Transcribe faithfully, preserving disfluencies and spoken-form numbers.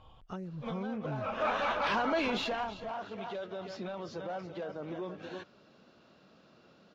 I am hungry. همه یه شهر شهر میکردم، سینه‌مو سپر میکردم، میگم